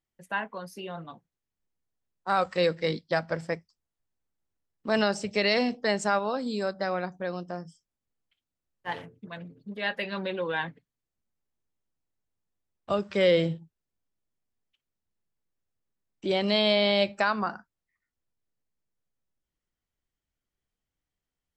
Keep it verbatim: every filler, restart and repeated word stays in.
Estar con sí o no. Ah, ok, ok, ya, perfecto. Bueno, si querés, pensá vos y yo te hago las preguntas. Dale, bueno, yo ya tengo mi lugar. Ok. ¿Tiene cama?